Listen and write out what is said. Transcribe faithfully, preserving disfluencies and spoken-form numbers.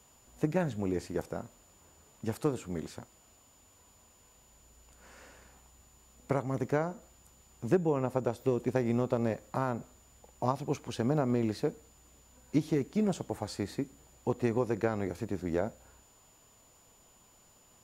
Δεν κάνεις μουλή εσύ γι' αυτά. Γι' αυτό δεν σου μίλησα. Πραγματικά δεν μπορώ να φανταστώ τι θα γινόταν αν ο άνθρωπος που σε μένα μίλησε είχε εκείνος αποφασίσει ότι εγώ δεν κάνω για αυτή τη δουλειά